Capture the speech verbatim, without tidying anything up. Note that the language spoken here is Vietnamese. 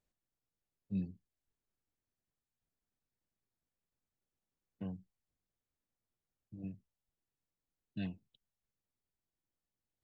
Ừ. Ừ. Ừ. Ừ.